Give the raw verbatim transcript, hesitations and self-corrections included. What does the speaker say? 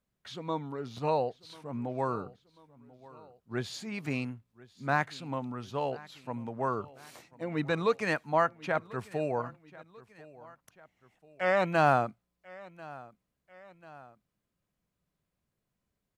maximum results from the Word. Receiving maximum results from the Word. And we've been looking at Mark chapter four. And, uh,